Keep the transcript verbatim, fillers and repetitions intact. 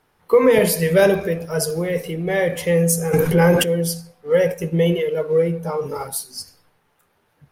Commerce developed as wealthy merchants and planters erected many elaborate townhouses.